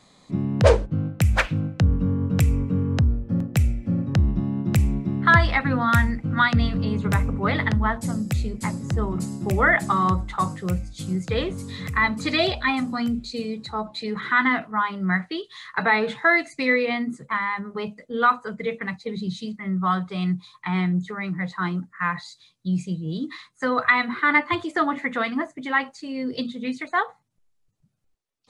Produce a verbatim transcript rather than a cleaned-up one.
Hi everyone, my name is Rebecca Boyle and welcome to episode four of Talk to Us Tuesdays. Um, today I am going to talk to Hannah Ryan Murphy about her experience um, with lots of the different activities she's been involved in um, during her time at U C D. So um, Hannah, thank you so much for joining us. Would you like to introduce yourself?